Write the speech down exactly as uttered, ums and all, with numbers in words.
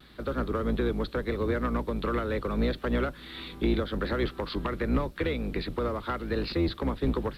Naturalmente demuestra que el gobierno no controla la economía española y los empresarios, por su parte, no creen que se pueda bajar del seis coma cinco por ciento.